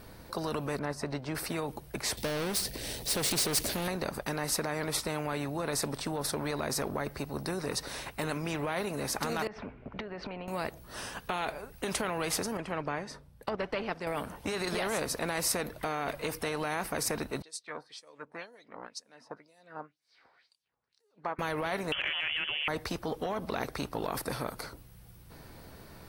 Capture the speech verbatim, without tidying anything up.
A little bit, and I said, did you feel exposed? So she says, kind of. And I said, I understand why you would. I said, but you also realize that white people do this. And uh, me writing this, do I'm not... This, do this meaning what? Uh, internal racism, internal bias. Oh, that they have their own. Yeah, there, yes. there is. And I said, uh, if they laugh, I said, it, it just goes to show that they're ignorance. And I said, again, um, by my writing, white people or black people off the hook.